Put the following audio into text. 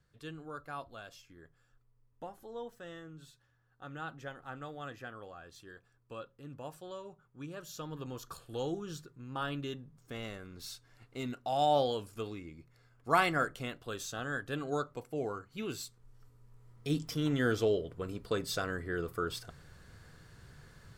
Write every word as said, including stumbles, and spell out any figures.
It didn't work out last year. Buffalo fans, I'm not gener- I don't want to generalize here, but in Buffalo, we have some of the most closed-minded fans in all of the league. Reinhart can't play center. It didn't work before. He was eighteen years old when he played center here the first time.